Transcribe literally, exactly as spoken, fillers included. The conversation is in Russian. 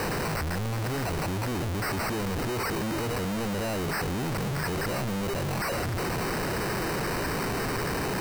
Высветление крыши, и это не нравится людям, реклама не помогает.